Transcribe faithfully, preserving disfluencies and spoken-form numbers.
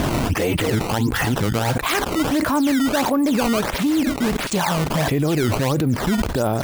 Herzlich willkommen in dieser Runde, Janek. Wie geht's dir heute? Hey Leute, ich war heute im Zug, da